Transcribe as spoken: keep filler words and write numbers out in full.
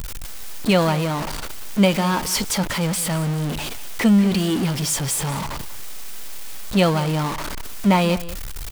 여호와여, 내가 수척하였사오니 긍휼히 여기소서. 여호와여, 나의